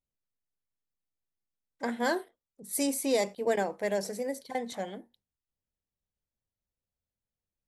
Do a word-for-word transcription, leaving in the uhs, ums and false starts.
Ajá. Sí, sí, aquí, bueno, pero cecina es chancho, ¿no?